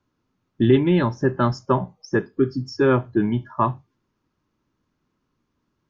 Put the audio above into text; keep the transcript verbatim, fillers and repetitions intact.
L'aimer en cet instant, cette petite sœur de Mithra!